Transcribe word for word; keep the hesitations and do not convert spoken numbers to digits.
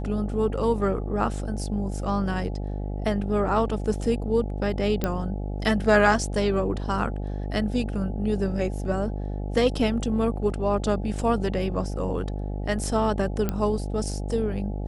Glund rode over rough and smooth all night, and were out of the thick wood by day dawn. And whereas they rode hard, and Wiglund knew the ways well, they came to Mirkwood Water before the day was old, and saw that the host was stirring.